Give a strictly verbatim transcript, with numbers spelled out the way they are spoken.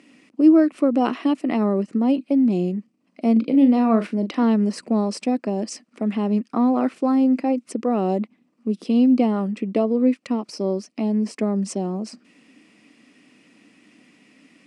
We worked for about half an hour with might and main, and in an hour from the time the squall struck us, from having all our flying kites abroad, we came down to double reefed topsails and the storm sails.